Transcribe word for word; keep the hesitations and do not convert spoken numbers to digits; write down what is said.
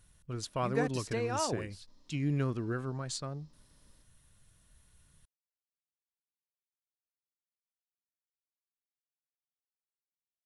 But his father would look at him and always. say, "Do you know the river, my son?"